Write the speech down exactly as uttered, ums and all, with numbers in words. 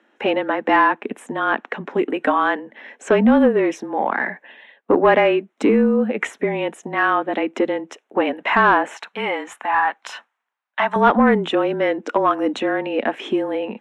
pain in my back. It's not completely gone. So I know that there's more. But what I do experience now that I didn't way in the past is that I have a lot more enjoyment along the journey of healing.